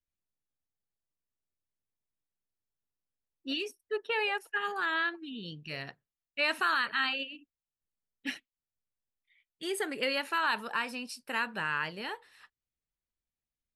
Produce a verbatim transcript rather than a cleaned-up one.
Isso que eu ia falar, amiga. Eu ia falar, aí. Isso, amiga, eu ia falar, a gente trabalha.